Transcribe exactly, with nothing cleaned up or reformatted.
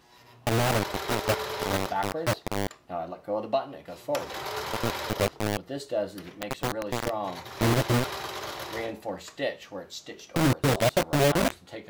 And now going backwards. Now I let go of the button, it goes forward. What this does is it makes a really strong reinforced stitch where it's stitched over itself. So we're going to take the